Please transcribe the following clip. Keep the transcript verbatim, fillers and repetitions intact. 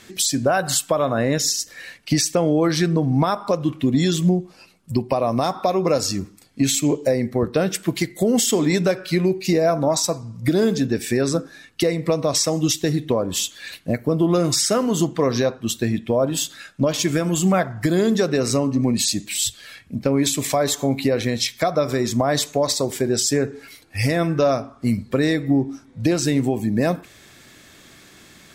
cidades paranaenses que estão hoje no mapa do turismo do Paraná para o Brasil. Isso é importante porque consolida aquilo que é a nossa grande defesa, que é a implantação dos territórios. Quando lançamos o projeto dos territórios, nós tivemos uma grande adesão de municípios. Então isso faz com que a gente cada vez mais possa oferecer renda, emprego, desenvolvimento.